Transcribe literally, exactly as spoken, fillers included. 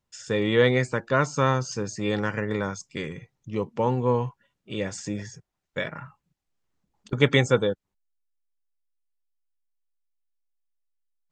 Se vive en esta casa, se siguen las reglas que yo pongo y así será. ¿Tú qué piensas de eso?